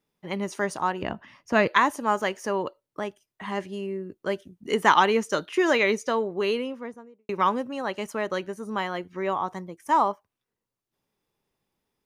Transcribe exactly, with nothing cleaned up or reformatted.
in his first audio. So I asked him, I was like, "So, like, have you like, is that audio still true? Like, are you still waiting for something to be wrong with me? Like, I swear, like, this is my like real authentic self."